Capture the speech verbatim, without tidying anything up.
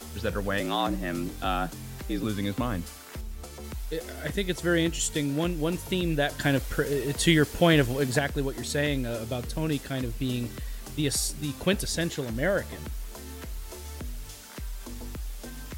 that are weighing on him, uh, he's losing his mind. I think it's very interesting. One one theme that kind of, to your point of exactly what you're saying uh, about Tony kind of being the the quintessential American.